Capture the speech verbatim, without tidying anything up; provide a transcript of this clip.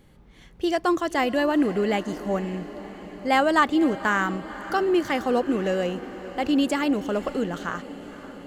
พี่ก็ต้องเข้าใจด้วยว่าหนูดูแลกี่คนแล้วเวลาที่หนูตามก็ไม่มีใครเคารพหนูเลยแล้วทีนี้จะให้หนูเคารพคนอื่นเหรอคะ